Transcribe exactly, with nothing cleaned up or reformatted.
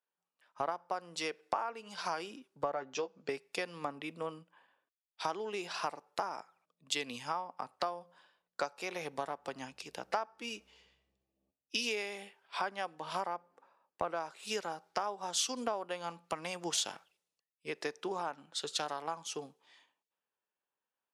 Harapan je paling hai bara job beken mandinun haluli harta je nihau atau kakeleh bara penyakit. Tapi iye hanya berharap pada akhirat tahu hasundau dengan penebusa, yaitu Tuhan secara langsung